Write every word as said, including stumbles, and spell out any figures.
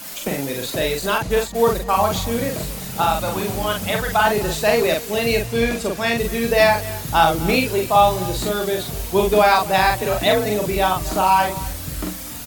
me to stay. It's not just for the college students, uh, but we want everybody to stay. We have plenty of food, so plan to do that. Uh, immediately following the service, we'll go out back. It'll, everything will be outside.